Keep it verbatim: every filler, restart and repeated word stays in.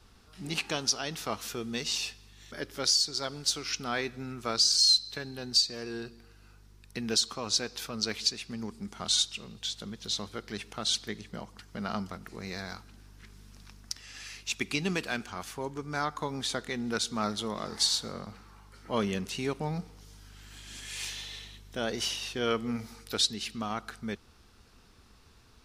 nicht ganz einfach für mich, etwas zusammenzuschneiden, was tendenziell in das Korsett von sechzig Minuten passt. Und damit es auch wirklich passt, lege ich mir auch meine Armbanduhr hierher. Ich beginne mit ein paar Vorbemerkungen. Ich sage Ihnen das mal so als äh, Orientierung. Da ich ähm, das nicht mag, mit